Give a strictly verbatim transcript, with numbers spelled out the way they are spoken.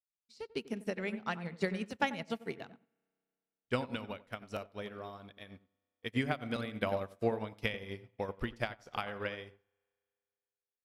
you should be considering on your journey to financial freedom. Don't know what comes up later on, and if you have a million dollar four oh one k or pre-tax I R A,